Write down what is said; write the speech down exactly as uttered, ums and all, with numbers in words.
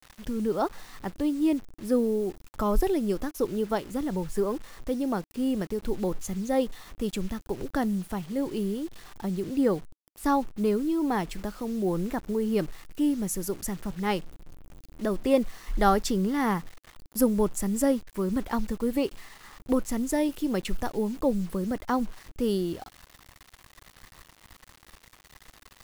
thư nữa. À, tuy nhiên dù có rất là nhiều tác dụng như vậy, rất là bổ dưỡng, thế nhưng mà khi mà tiêu thụ bột sắn dây thì chúng ta cũng cần phải lưu ý ở những điều sau nếu như mà chúng ta không muốn gặp nguy hiểm khi mà sử dụng sản phẩm này. Đầu tiên đó chính là dùng bột sắn dây với mật ong thưa quý vị. Bột sắn dây khi mà chúng ta uống cùng với mật ong thì